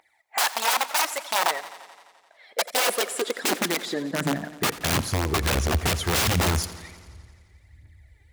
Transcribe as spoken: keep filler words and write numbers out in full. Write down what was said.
Happy you're the persecuted. It feels like such a contradiction, doesn't it? It absolutely does. It gets recognized.